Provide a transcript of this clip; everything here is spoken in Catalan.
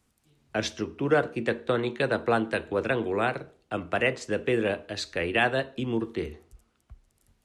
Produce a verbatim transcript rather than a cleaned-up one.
Estructura arquitectònica de planta quadrangular amb parets de pedra escairada i morter.